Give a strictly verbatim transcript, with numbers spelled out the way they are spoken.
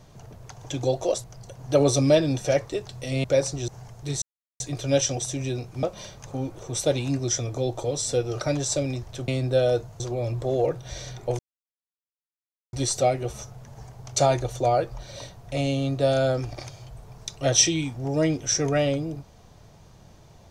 to Gold Coast. There was a man infected and passengers. This international student who who studied English on the Gold Coast said one hundred seventy-two and uh, as well on board of this tiger tiger flight, and um, uh, she rang she rang